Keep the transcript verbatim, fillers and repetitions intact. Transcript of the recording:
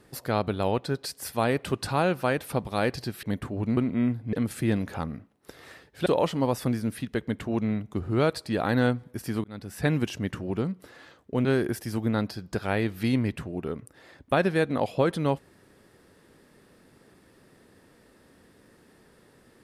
Aufgabe lautet, zwei total weit verbreitete Methoden empfehlen kann. Vielleicht hast du auch schon mal was von diesen Feedback-Methoden gehört. Die eine ist die sogenannte Sandwich-Methode und ist die sogenannte drei W Methode. Beide werden auch heute noch